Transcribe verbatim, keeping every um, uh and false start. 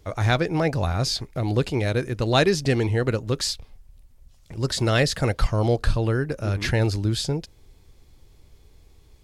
I have it in my glass. I'm looking at it. The light is dim in here, but it looks it looks nice, kind of caramel colored, uh, mm-hmm. translucent.